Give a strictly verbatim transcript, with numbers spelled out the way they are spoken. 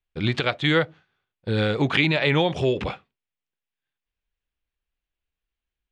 literatuur uh, Oekraïne enorm geholpen.